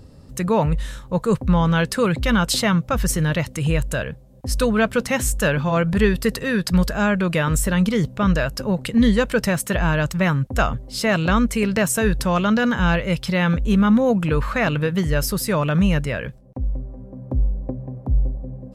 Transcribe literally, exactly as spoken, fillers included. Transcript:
igång och uppmanar turkarna att kämpa för sina rättigheter. Stora protester har brutit ut mot Erdogan sedan gripandet och nya protester är att vänta. Källan till dessa uttalanden är Ekrem İmamoğlu själv via sociala medier.